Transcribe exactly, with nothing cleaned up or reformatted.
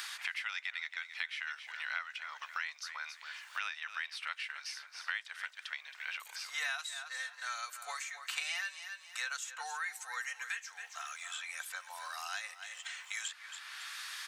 if you're truly getting a good picture when you're averaging over brains, when really your brain structure is very different between individuals. Yes, and uh, of course you can get a story for an individual now using fMRI and use, use